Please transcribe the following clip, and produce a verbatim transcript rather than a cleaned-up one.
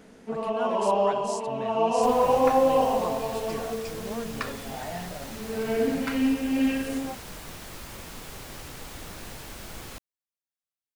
I cannot express to man the